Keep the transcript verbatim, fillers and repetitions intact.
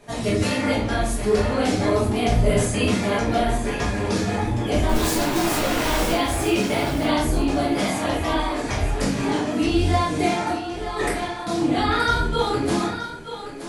Que pide más, tu cuerpo necesita paz. Dejamos a nosotras y así tendrás un buen despertar. La vida te cuida una por una.